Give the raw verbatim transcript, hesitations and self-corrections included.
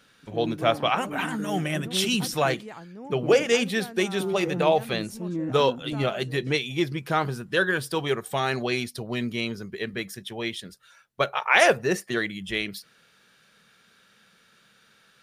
holding the top spot. I don't, I don't know, man. The Chiefs, like the way they just they just play the Dolphins, though, you know, it, it gives me confidence that they're going to still be able to find ways to win games in, in big situations. But I have this theory to you, James.